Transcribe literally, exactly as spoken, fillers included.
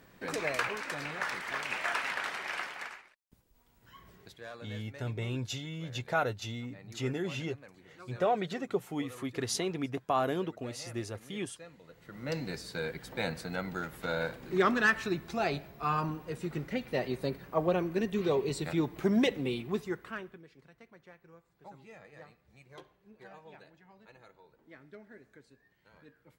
E também de, de cara, de, de energia. Então, à medida que eu fui, fui crescendo e me deparando com esses desafios... I'm going to actually play, um, if you can take that, you think, uh, what I'm going to do, though, is if you'll permit me, with your kind permission, can I take my jacket off? Oh, yeah, yeah. Need help? Here, I'll hold it. Would you hold it? I know how to hold it. Yeah, don't hurt it, because it...